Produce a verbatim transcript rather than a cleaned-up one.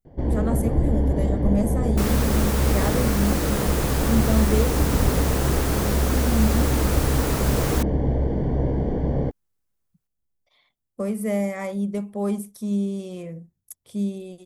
Já nascemos juntas, né? Já começa aí, criada junto. Então, desde Pois é, aí depois que, que